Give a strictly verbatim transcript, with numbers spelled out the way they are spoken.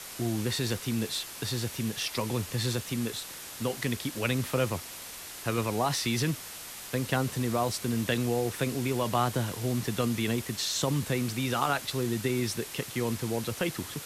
oh, this is a team that's this is a team that's struggling. This is a team that's not going to keep winning forever. However, last season, think Anthony Ralston and Dingwall, think Leela Bada at home to Dundee United. Sometimes these are actually the days that kick you on towards a title. So